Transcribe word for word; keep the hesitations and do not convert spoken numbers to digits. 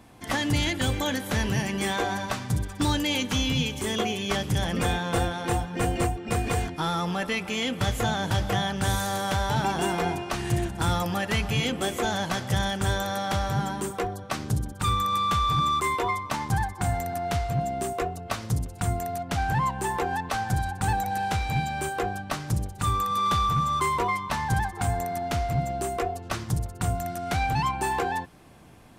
Kane ropor sananya mone jiwi jhalia kana amarge basa hakana amarge basa hakana